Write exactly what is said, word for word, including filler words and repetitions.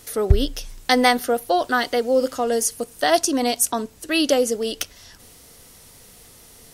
for a week, and then for a fortnight they wore the collars for thirty minutes on three days a week.